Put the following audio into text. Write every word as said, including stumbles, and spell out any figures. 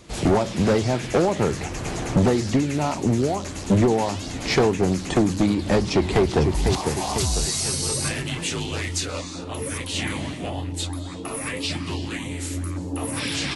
what they have ordered. They do not want your children to be educated. Manipulator, I'll make you want, I'll make you believe, I'll make you